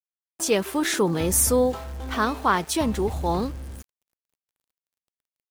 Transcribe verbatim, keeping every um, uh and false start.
姐夫蜀梅酥，盘花卷竹红。